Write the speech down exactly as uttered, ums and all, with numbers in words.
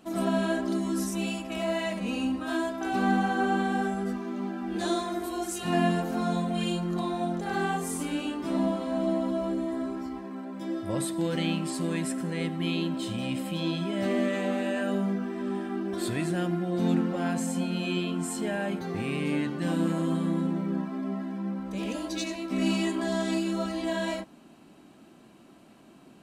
Todos me querem matar, não vos levam em conta, Senhor. Vós, porém, sois clemente e fiel, sois amor, paciência e perdão.